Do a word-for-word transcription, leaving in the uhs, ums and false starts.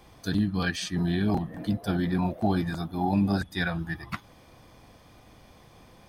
Abamotari bashimiye ubwitabire mu kubahiriza gahunda z'iterambere.